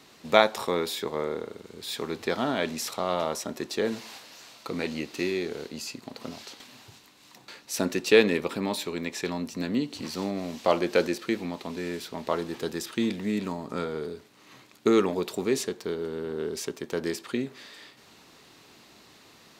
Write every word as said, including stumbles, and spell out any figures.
battre sur, sur le terrain, elle y sera à Saint-Étienne, comme elle y était ici contre Nantes. Saint-Étienne est vraiment sur une excellente dynamique. Ils ont, on parle d'état d'esprit, vous m'entendez souvent parler d'état d'esprit. Lui, l'ont, euh, eux l'ont retrouvé, cette, euh, cet état d'esprit.